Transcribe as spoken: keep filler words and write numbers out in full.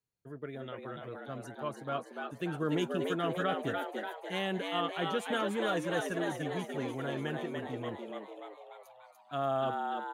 Everybody on Non-Productive comes and talks about the things we're making for Non-Productive. And uh, I just now realized that I said it would be weekly when I meant it would be monthly. Uh,